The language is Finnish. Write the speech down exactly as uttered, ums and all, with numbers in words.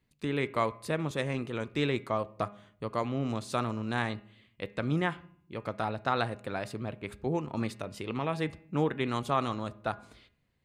tilikautta, semmoisen henkilön tilikautta, joka on muun muassa sanonut näin, että minä, joka täällä tällä hetkellä esimerkiksi puhun, omistan silmälasit. Nordin on sanonut, että